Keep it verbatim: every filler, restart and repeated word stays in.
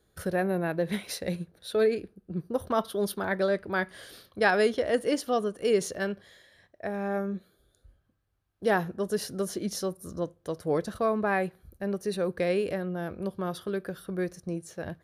rennen naar de wc. Sorry, nogmaals onsmakelijk, maar ja, weet je, het is wat het is. En uh, ja, dat is, dat is iets dat, dat, dat hoort er gewoon bij. En dat is oké. Okay. En uh, nogmaals, gelukkig gebeurt het niet uh,